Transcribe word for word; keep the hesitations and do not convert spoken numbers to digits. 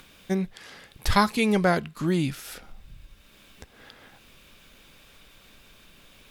And talking about grief.